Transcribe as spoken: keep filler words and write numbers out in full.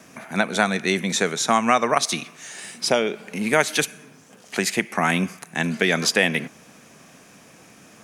and that was only the evening service, so I'm rather rusty. So you guys just please keep praying and be understanding.